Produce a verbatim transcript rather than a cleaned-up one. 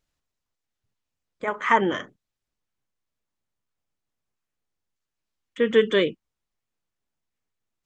要看呐、对对对，